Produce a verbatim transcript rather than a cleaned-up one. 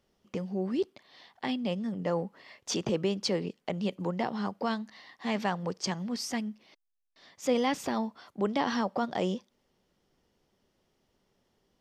Tiếng hú huýt, ai nấy ngẩng đầu, chỉ thấy bên trời ẩn hiện bốn đạo hào quang, hai vàng một trắng một xanh. Giây lát sau, bốn đạo hào quang ấy